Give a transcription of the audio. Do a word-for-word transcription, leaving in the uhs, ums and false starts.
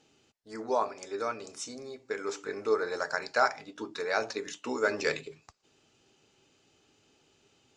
Gli uomini e le donne insigni per lo splendore della carità e di tutte le altre virtù evangeliche.